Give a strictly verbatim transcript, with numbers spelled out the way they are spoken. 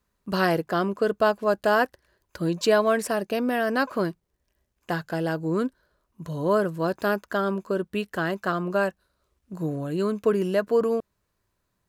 भायर काम करपाक वतात थंय जेवण सारकें मेळना खंय, ताका लागून भर वतांत काम करपी कांय कामगार घुंवळ येवन पडिल्ले पोरूं.